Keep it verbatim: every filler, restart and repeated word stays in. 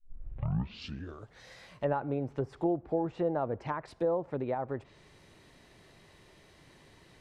this year. And that means the school portion of a tax bill for the average